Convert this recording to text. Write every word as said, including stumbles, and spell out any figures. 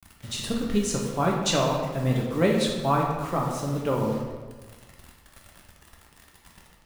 And she took a piece of white chalk and made a great white cross on the door.